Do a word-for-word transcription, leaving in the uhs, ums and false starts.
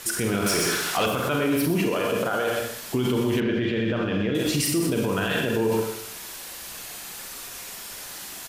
diskriminaci. Ale fakt tam nejvíc můžou a je to právě kvůli tomu, že by ty ženy tam neměly přístup nebo ne, nebo